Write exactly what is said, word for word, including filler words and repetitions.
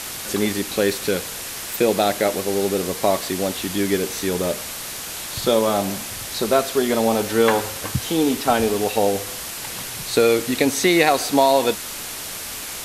It's an easy place to fill back up with a little bit of epoxy once you do get it sealed up. So, um, so that's where you're going to want to drill a teeny tiny little hole. So you can see how small of a